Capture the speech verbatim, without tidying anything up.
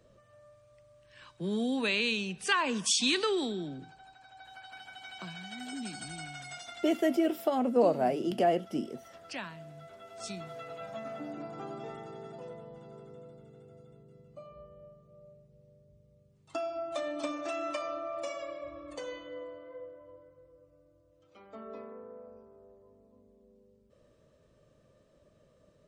无为在其路。Beth ydy'r ffordd orau i Gaerdydd?